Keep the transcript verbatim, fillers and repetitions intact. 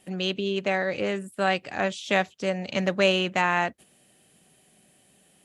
maybe there is like a shift in, in the way that